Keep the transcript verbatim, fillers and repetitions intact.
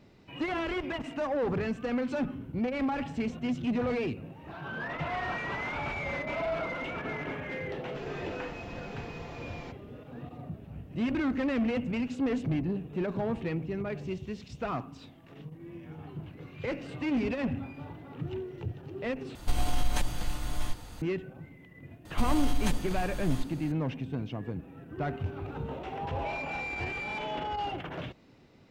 Det er i beste overensstemmelse med marxistisk ideologi. De bruker nemlig et virksomhetsmiddel til å komme frem til en marxistisk stat. Et styre, et styre, kan ikke være ønsket i det norske studentersamfunn. Takk.